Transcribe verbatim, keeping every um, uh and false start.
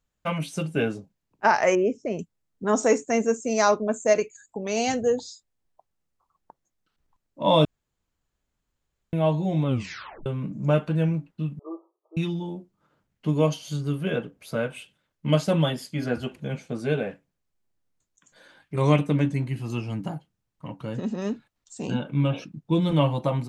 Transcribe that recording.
Estamos de certeza. Ah, aí sim. Não sei se tens assim alguma série que recomendas. Olha, tem algumas. hum, Vai depender muito do do estilo que tu gostes de ver, percebes? Mas também, se quiseres, o que podemos fazer é. Eu agora também tenho que ir fazer o jantar, ok? Uhum, sim. Eh, mas quando nós voltarmos